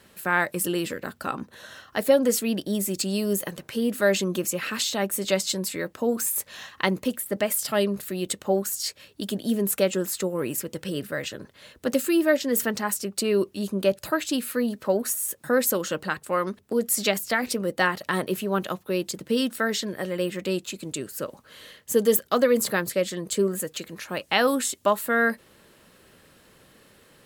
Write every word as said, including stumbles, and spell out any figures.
far is later dot com. I found this really easy to use, and the paid version gives you hashtag suggestions for your posts and picks the best time for you to post. You can even schedule stories with the paid version. But the free version is fantastic too. You can get thirty free posts per social platform. Would suggest starting with that, and if you want to upgrade to the paid version at a later date, you can do so. So there's other Instagram scheduling tools that you can try out. Buffer,